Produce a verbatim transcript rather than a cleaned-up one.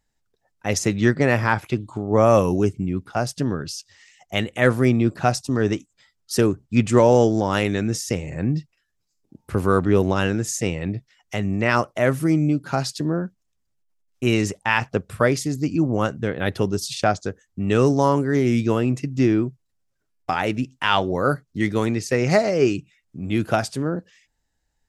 I said, you're going to have to grow with new customers, and every new customer that, so you draw a line in the sand, proverbial line in the sand. And now every new customer is at the prices that you want there. And I told this to Shasta, no longer are you going to do by the hour. You're going to say, hey, new customer,